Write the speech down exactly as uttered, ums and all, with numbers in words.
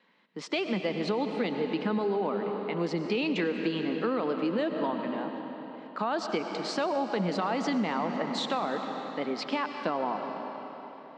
The statement that his old friend had become a lord and was in danger of being an earl if he lived long enough caused Dick to so open his eyes and mouth and start that his cap fell off.